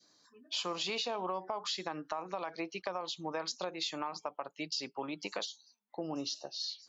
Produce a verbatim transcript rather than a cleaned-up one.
Sorgix a Europa occidental de la crítica dels models tradicionals de partits i polítiques comunistes.